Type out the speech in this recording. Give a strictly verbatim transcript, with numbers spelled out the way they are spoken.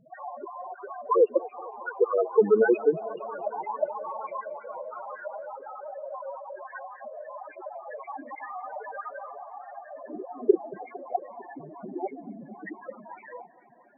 combination.